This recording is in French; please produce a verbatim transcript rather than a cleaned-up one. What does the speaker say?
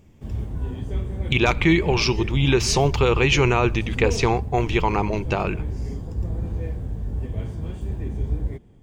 Il accueille aujourd'hui le Centre régional d'éducation environnementale.